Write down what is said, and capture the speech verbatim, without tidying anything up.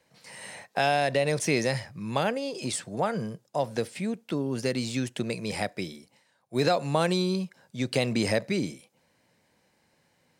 Uh, Daniel says, eh, money is one of the few tools that is used to make me happy. Without money, you can be happy.